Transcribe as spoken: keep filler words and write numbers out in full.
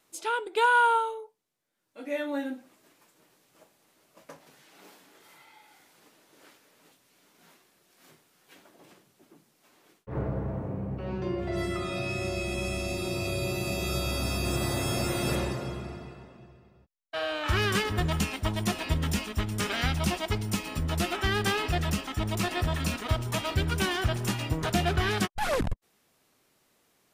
It's time to go! Okay, I'm leaving.